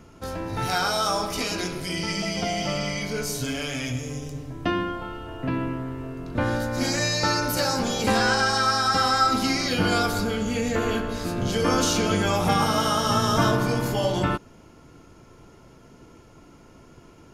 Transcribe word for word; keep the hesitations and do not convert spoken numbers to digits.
How can it be the same? And tell me how year after year you're sure your heart will follow.